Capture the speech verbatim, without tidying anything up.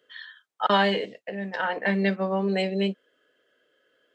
Ay, eee, an anne babamın evine